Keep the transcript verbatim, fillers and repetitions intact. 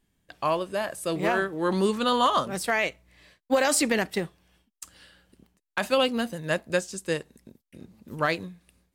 all of that. So yeah. we're we're moving along. That's right. What else you been up to? I feel like nothing. That that's just it. Writing.